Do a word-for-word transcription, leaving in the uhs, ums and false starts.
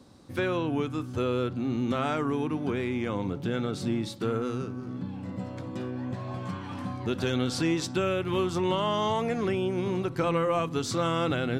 Fell with a thud and I rode away on the Tennessee Stud. The Tennessee Stud was long and lean, the color of the sun, and